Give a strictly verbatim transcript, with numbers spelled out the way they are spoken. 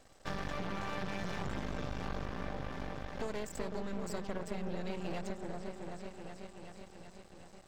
دوره سوم مذاکرات املانی هیئت